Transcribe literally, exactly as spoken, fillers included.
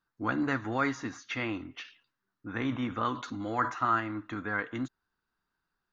When their voices change, they devote more time to their instruments.